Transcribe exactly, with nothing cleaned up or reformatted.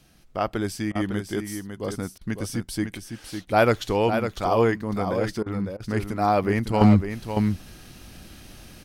Papele-Siege mit jetzt, mit weiß nicht, Mitte siebzig, Mitte siebzig, leider gestorben, leider traurig, und an der Stelle möchte ich ihn auch erwähnt haben.